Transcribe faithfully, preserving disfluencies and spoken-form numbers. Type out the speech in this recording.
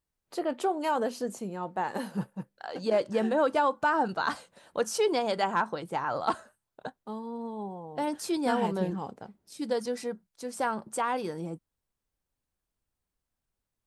这个重要的事情要办。呃，也也没有要办吧。我去年也带他回家了。哦，但是去那还挺年我们好的。去的就是就像家里的那些